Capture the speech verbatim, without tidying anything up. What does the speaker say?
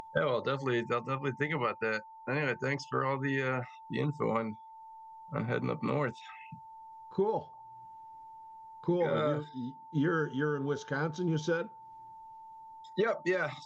Yeah, well, definitely, I'll definitely think about that. Anyway, thanks for all the uh, the info on on heading up north. Cool. Cool. Uh, you're, you're you're in Wisconsin, you said? Yep. Yeah.